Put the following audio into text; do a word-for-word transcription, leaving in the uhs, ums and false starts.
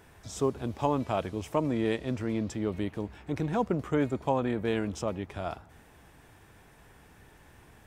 soot and pollen particles from the air entering into your vehicle and can help improve the quality of air inside your car.